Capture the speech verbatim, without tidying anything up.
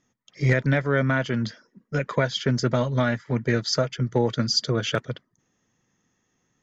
He had never imagined that questions about life would be of such importance to a shepherd.